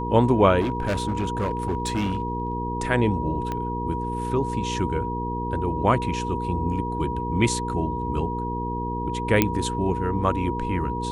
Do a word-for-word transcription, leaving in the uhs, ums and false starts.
On the way, passengers got for tea tannin water with filthy sugar and a whitish-looking liquid mist called milk, which gave this water a muddy appearance.